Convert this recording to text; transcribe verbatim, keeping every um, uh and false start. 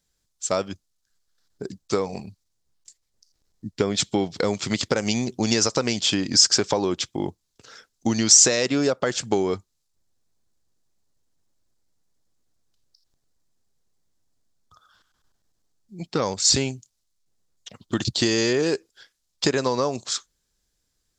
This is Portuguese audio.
sabe? Então, então, tipo, é um filme que pra mim une exatamente isso que você falou, tipo, une o sério e a parte boa. Então, sim, porque, querendo ou não,